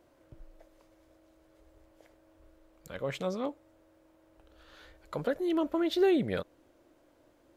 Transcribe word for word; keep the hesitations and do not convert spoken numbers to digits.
Jak on się nazywał? Kompletnie nie mam pamięci do imion.